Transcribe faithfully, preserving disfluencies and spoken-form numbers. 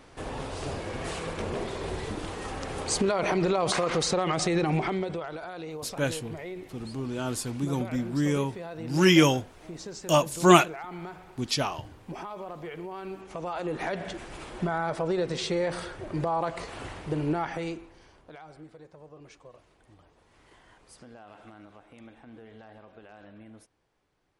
Special for the brutally honest. We're going to be real, real up front with y'all. محاضرة بعنوان فضائل الحج مع فضيلة الشيخ مبارك بن الناحي العازمي فليتفضل مشكورا. بسم الله الرحمن الرحيم. الحمد لله رب العالمين.